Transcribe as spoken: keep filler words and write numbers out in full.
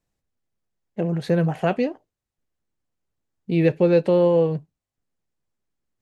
evolucione más rápido y después de todo